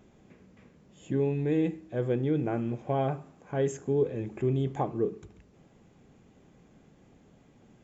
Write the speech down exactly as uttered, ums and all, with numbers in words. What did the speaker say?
Hume Avenue Nan Hua High School and Cluny Park Road